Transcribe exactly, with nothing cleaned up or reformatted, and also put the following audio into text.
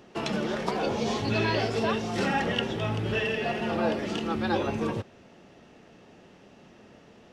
Una pena que las tienes.